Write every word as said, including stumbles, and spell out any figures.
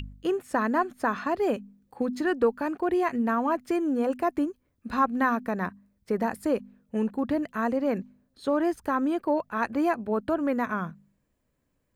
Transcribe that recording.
ᱤᱧ ᱥᱟᱱᱟᱢ ᱥᱟᱦᱟᱨ ᱨᱮ ᱠᱷᱩᱪᱨᱟᱹ ᱫᱳᱠᱟᱱ ᱠᱚ ᱨᱮᱭᱟᱜ ᱱᱟᱶᱟ ᱪᱮᱱ ᱧᱮᱞ ᱠᱟᱛᱮᱧ ᱵᱷᱟᱵᱽᱱᱟ ᱟᱠᱟᱱᱟ ᱪᱮᱫᱟᱜ ᱥᱮ ᱩᱱᱠᱩ ᱴᱷᱮᱱ ᱟᱞᱮᱨᱮᱱ ᱥᱚᱨᱮᱥ ᱠᱟᱹᱢᱤᱭᱟᱹ ᱠᱚ ᱟᱫ ᱨᱮᱭᱟᱜ ᱵᱚᱛᱚᱨ ᱢᱮᱱᱟᱜᱼᱟ ᱾